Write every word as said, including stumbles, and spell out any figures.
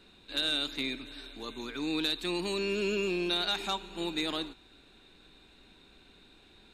آخر وبعولتهن أحق برد